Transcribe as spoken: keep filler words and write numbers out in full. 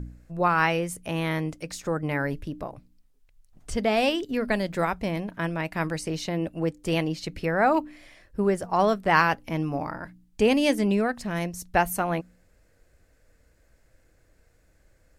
wise, and extraordinary people. Today, you're going to drop in on my conversation with Dani Shapiro, who is all of that and more. Dani is a New York Times bestselling